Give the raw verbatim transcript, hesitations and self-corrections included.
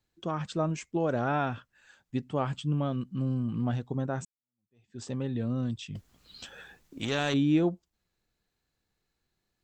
VituArt lá no explorar, VituArt numa num numa recomendação, perfil semelhante. E aí eu